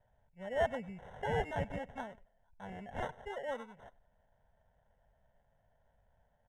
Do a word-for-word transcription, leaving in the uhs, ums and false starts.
Whatever you say, my dear child, I am at your orders.